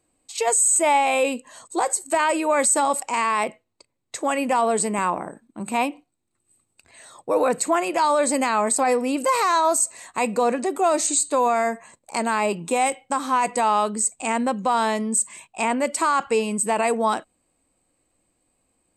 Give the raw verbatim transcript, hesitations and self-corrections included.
just say, let's value ourselves at twenty dollars an hour, okay? We're worth twenty dollars an hour. So I leave the house, I go to the grocery store, and I get the hot dogs and the buns and the toppings that I want.